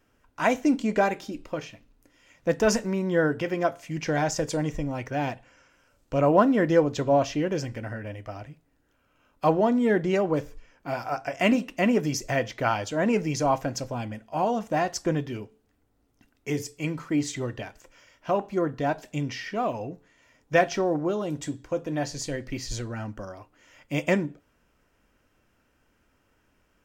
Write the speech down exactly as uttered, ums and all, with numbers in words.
I think you got to keep pushing. That doesn't mean you're giving up future assets or anything like that. But a one-year deal with Jabaal Sheard isn't going to hurt anybody. A one-year deal with uh, any any of these edge guys or any of these offensive linemen, all of that's going to do is increase your depth. Help your depth and show that you're willing to put the necessary pieces around Burrow. And, and